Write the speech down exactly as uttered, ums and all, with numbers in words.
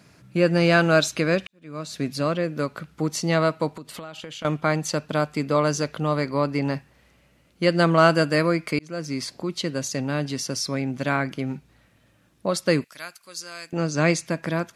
Jedne januarske večeri u osvit zore, dok pucnjava poput flaše šampanjca prati dolazak nove godine, jedna mlada devojka izlazi iz kuće da se nađe sa svojim dragim. Ostaju kratko zajedno, zaista kratko,